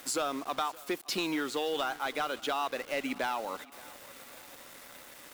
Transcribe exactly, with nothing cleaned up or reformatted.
was um, about fifteen years old, I, I got a job at Eddie Bauer.